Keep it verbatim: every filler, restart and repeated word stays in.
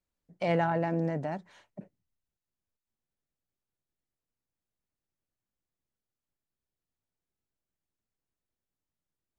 El alem ne der?